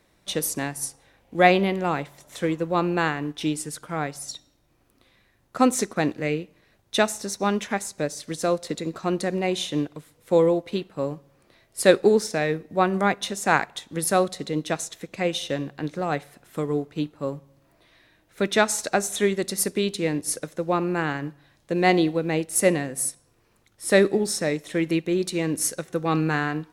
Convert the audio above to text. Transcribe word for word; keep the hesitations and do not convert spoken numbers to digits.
righteousness reign in life through the one man, Jesus Christ. Consequently, just as one trespass resulted in condemnation of, for all people, so also one righteous act resulted in justification and life for all people. For just as through the disobedience of the one man the many were made sinners, so also through the obedience of the one man